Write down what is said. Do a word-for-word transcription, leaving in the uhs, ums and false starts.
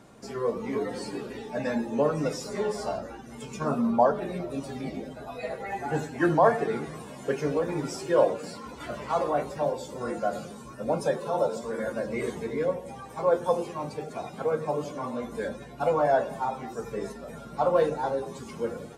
zero views, and then learn the skill set to turn marketing into media. Because you're marketing, but you're learning the skills of how do I tell a story better. And once I tell that story and I have that native video, how do I publish it on TikTok? How do I publish it on LinkedIn? How do I add copy for Facebook? How do I add it to Twitter?